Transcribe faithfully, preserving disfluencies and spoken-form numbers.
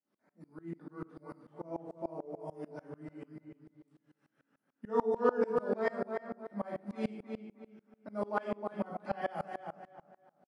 and read verse one twelve. Follow along as I read. Your word is a lamp to my feet and the light to my path.